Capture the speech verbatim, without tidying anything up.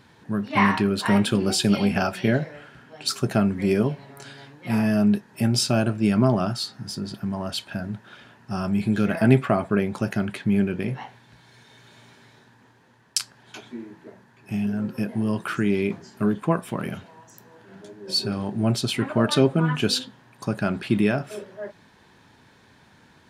we're yeah, going to do is go into a listing that we have here. Just click on View, and inside of the M L S, this is M L S Pin, um, you can go to any property and click on Community, and it will create a report for you. So once this report's open, just click on P D F,